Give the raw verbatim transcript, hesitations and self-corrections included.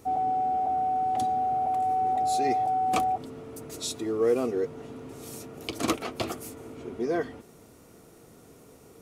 See, steer right under it. Should be there.